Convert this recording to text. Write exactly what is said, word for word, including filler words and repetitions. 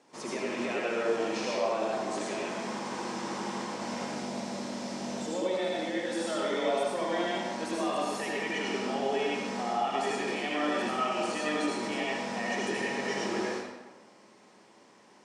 to get together when Charlotte comes again. So what we have here, this is our A O S program. This allows us to take pictures remotely. Uh, obviously the camera is not on the ceiling, so we can't actually take a picture with it.